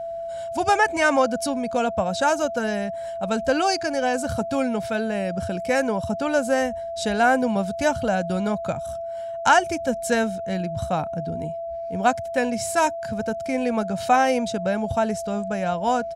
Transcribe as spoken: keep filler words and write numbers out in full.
והוא באמת נהיה מאוד עצוב מכל הפרשה הזאת, אבל תלוי כנראה איזה חתול נופל בחלקנו. החתול הזה שלנו מבטיח לאדונו כך: אל תתעצב לבך, אדוני. אם רק תיתן לי שק ותתקין לי מגפיים שבהם אוכל להסתובב ביערות,